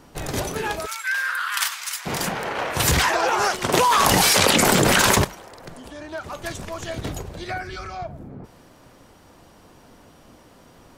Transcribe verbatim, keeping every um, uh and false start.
Üzerine ateş boca edin. İlerliyorum.